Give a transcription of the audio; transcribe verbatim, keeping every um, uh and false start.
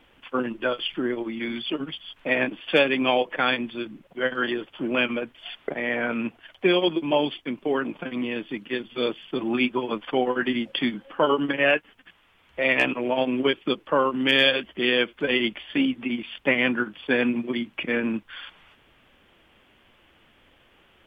for industrial users and setting all kinds of various limits. And still the most important thing is it gives us the legal authority to permit. And along with the permit, if they exceed these standards, then we can